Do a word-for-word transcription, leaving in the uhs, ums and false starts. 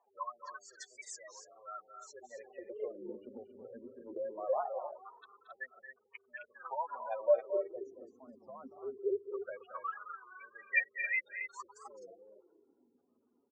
going to a six-week sale where I'm sitting at a ticket for every single day of my life. I think, you know, the problem that a lot of people face at this point in time is professional. They get to age sixteen.